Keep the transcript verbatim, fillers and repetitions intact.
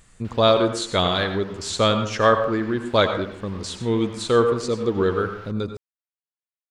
Clouded sky with the sun sharply reflected from the smooth surface of the river and the